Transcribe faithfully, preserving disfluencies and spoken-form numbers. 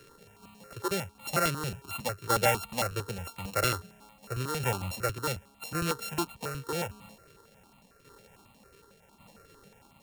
そこでさらに石垣が大好きな僕の視点から上四条の石垣で注目すべきポイントを